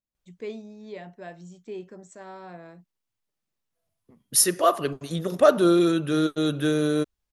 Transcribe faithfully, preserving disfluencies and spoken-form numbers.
du pays, un peu à visiter comme ça. euh. C'est pas vrai. Ils n'ont pas de, de, de,